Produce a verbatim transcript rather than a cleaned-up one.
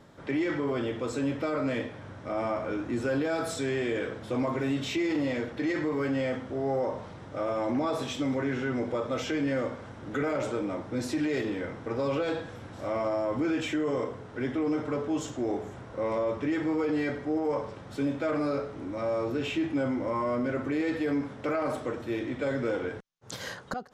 Требований по санитарной э, изоляции, самоограничениях, требования по э, масочному режиму по отношению к гражданам, к населению, продолжать э, выдачу электронных пропусков, э, требования по санитарно-защитным э, мероприятиям в транспорте и так далее. Как